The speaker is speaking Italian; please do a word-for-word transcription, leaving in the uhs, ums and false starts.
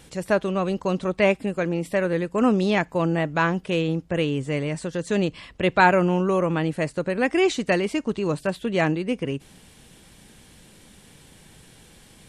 C'è stato un nuovo incontro tecnico al Ministero dell'Economia con banche e imprese. Le associazioni preparano un loro manifesto per la crescita. L'esecutivo sta studiando i decreti